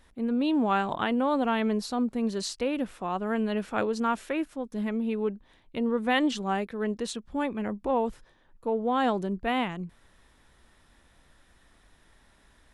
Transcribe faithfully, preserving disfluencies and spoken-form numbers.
In the meanwhile, I know that I am in some things a state of father, and that if I was not faithful to him, he would, in revenge-like or in disappointment or both, go wild and bad.